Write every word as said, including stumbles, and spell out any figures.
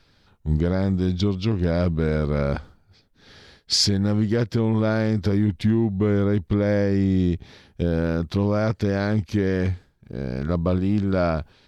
un grande Giorgio Gaber. Se navigate online tra YouTube e Rai Play eh, trovate anche eh, la balilla